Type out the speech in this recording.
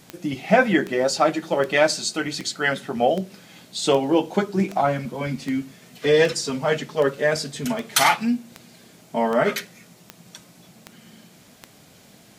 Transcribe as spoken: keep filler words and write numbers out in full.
The heavier gas, hydrochloric acid, is thirty-six grams per mole. So real quickly, I am going to add some hydrochloric acid to my cotton. All right.